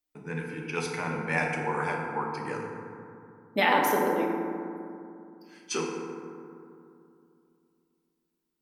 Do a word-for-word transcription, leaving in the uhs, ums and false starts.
than if you just kind of badger or hadn't worked together. Yeah, absolutely. So